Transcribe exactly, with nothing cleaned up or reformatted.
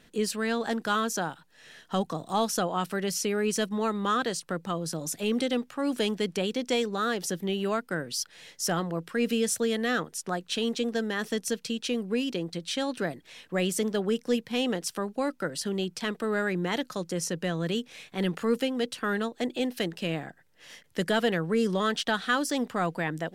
Israel and Gaza. Hochul also offered a series of more modest proposals aimed at improving the day-to-day lives of New Yorkers. Some were previously announced, like changing the methods of teaching reading to children, raising the weekly payments for workers who need temporary medical disability, and improving maternal and infant care. The governor relaunched a housing program that